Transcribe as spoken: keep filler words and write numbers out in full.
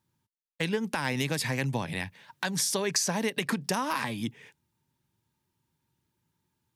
ไอ้เรื่องตายนี่ก็ใช้กันบ่อยนะ I'm so excited they could die